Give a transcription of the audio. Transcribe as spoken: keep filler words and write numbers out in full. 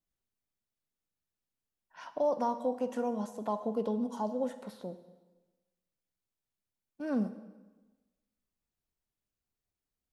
어, 나 거기 들어봤어. 나 거기 너무 가보고 싶었어. 응.